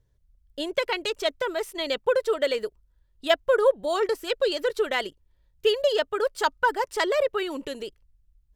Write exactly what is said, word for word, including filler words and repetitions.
ఇంతకంటే చెత్త మెస్ నేనెప్పుడూ చూడలేదు. ఎప్పుడూ బోల్డు సేపు ఎదురుచూడాలి, తిండి ఎప్పుడూ చప్పగా, చల్లారిపోయి ఉంటుంది.